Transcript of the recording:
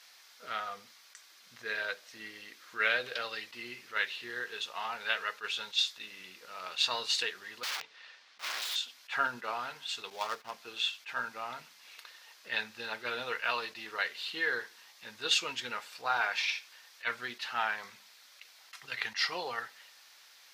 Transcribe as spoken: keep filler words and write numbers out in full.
um, that the red L E D right here is on, and that represents the uh, solid state relay. It's turned on, so the water pump is turned on. And then I've got another L E D right here, and this one's going to flash every time the controller